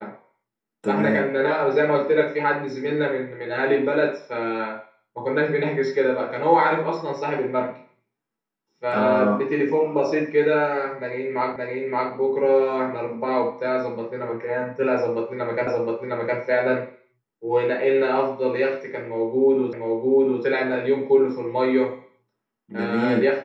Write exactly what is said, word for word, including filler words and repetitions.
فاحنا تمام. كان لا زي ما قلت لك في حد زميلنا من من اهالي البلد، فما كناش بنحجز كده بقى، كان هو عارف اصلا صاحب المركب. اه. فبتليفون بسيط كده، احنا جايين معاك جايين معاك بكره، احنا اربعه وبتاع، ظبط لنا مكان. طلع ظبط لنا مكان ظبط لنا مكان فعلا، ونقلنا افضل يخت كان موجود، وطلعنا اليوم كله في الميه. آه، جميل. اليخت